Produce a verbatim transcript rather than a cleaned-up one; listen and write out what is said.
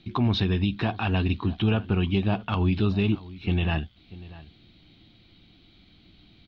así como se dedica a la agricultura, pero llega a oídos del general.